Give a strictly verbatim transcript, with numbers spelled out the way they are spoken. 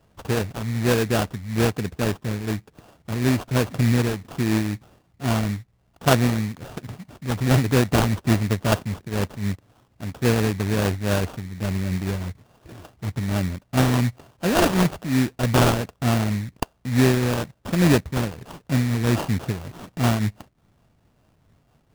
to, I'm really glad to work at a place that at least, at least has committed to um, having one of the great dynasties in professional sports, and, and clearly the real voice of the W N B A at the moment. Um, I got to ask you about um, your some of your players in relation to it. Um,